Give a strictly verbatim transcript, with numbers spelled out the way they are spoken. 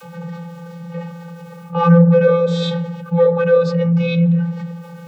Honor widows, poor widows indeed.